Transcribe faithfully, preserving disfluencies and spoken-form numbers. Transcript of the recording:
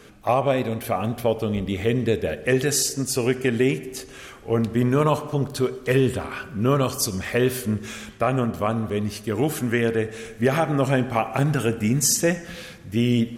Arbeit und Verantwortung in die Hände der Ältesten zurückgelegt und bin nur noch punktuell da, nur noch zum Helfen, dann und wann, wenn ich gerufen werde. Wir haben noch ein paar andere Dienste, die